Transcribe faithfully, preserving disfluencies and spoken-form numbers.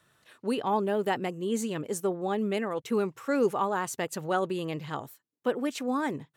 We all know that magnesium is the one mineral to improve all aspects of well-being and health. But which one?